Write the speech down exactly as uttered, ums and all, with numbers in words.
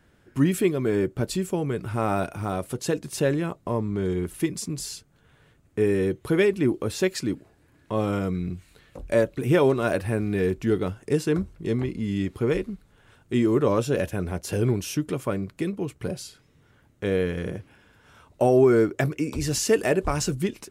Briefinger med partiformænd har, har fortalt detaljer om øh, Findsens øh, privatliv og sexliv. Og, øh, at, herunder, at han øh, dyrker S M hjemme i privaten. Og i øvrigt også, at han har taget nogle cykler fra en genbrugsplads. Øh, og øh, i sig selv er det bare så vildt,